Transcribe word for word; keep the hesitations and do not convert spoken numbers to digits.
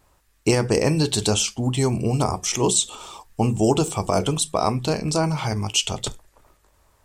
Er beendete das Studium ohne Abschluss und wurde Verwaltungsbeamter in seiner Heimatstadt.